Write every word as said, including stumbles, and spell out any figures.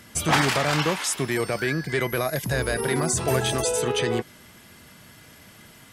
Studio Barrandov, studio Dubbing vyrobila F T V Prima společnost s ručením